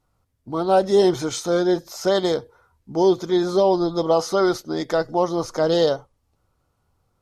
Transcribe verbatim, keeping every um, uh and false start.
Мы надеемся, что эти цели будут реализованы добросовестно и как можно скорее.